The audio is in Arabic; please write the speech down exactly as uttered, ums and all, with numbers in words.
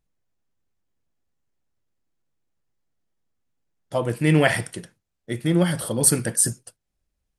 طب اتنين واحد كده. اتنين واحد خلاص انت كسبت.